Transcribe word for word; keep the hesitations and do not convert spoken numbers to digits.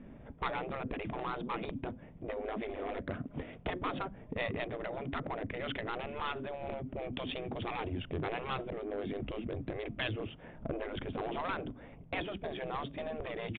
pagando la tarifa más bajita de un afiliado de acá. ¿Qué pasa? Eh, te pregunta con aquellos que ganan más de uno punto cinco salarios, que ganan más de los novecientos veinte mil pesos de los que estamos hablando. Esos pensionados tienen derecho